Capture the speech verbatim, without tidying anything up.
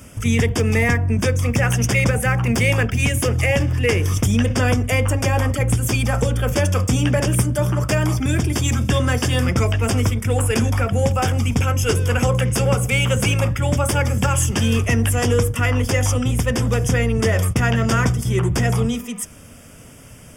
Direkt bemerken, wirkst den Klassenstreber, sagt ihm jemand, Pi ist unendlich. Ich die mit meinen Eltern, ja, dein Text ist wieder ultra fresh, doch Teen-Battles sind doch noch gar nicht möglich, ihr du Dummerchen. Mein Kopf passt nicht in Klos, ey Luca, wo waren die Punches? Deine Haut wirkt so, als wäre sie mit Klowasser gewaschen. Die M-Zeile ist peinlich, ja schon mies, wenn du bei Training rappst. Keiner mag dich hier, du personifizierst.